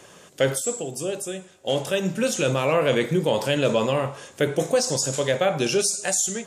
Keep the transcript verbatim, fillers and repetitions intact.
Fait que tout ça pour dire, tu sais, on traîne plus le malheur avec nous qu'on traîne le bonheur. Fait que pourquoi est-ce qu'on serait pas capable de juste assumer